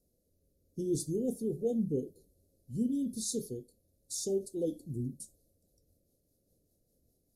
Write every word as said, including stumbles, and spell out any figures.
He is the author of one book, Union Pacific, Salt Lake Route.